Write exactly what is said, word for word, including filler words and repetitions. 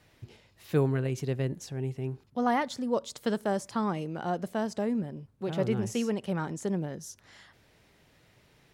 film-related events or anything? Well, I actually watched for the first time uh, The First Omen, which oh, I didn't nice. see when it came out in cinemas.